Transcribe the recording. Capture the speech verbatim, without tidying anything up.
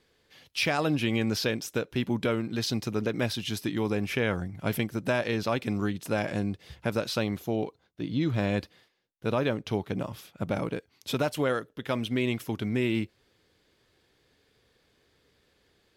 challenging in the sense that people don't listen to the messages that you're then sharing. I think that that is, I can read that and have that same thought that you had, that I don't talk enough about it. So that's where it becomes meaningful to me.